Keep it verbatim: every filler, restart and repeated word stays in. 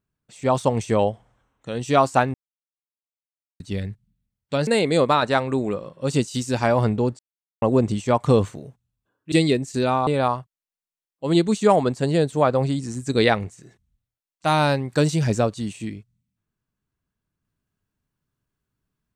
需要送修，可能需要三时间，短时间内也没有办法这样录了，而且其实还有很多的问题需要克服，时间延迟啊，啦，我们也不希望我们呈现出来的东西一直是这个样子，但更新还是要继续。